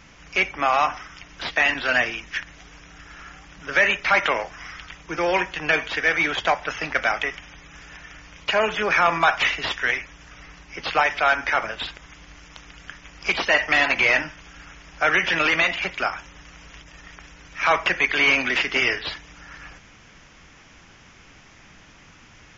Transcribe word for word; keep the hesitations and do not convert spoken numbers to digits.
Itmar spans an age. The very title, with all it denotes if ever you stop to think about it, tells you how much history its lifetime covers. It's that man again, originally meant Hitler. How typically English it is.